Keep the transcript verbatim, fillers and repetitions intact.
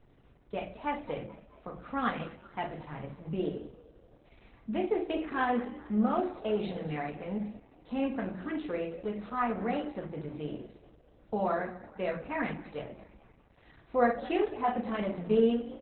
get tested for chronic hepatitis B. This is because most Asian Americans came from countries with high rates of the disease, or their parents did. For acute hepatitis B,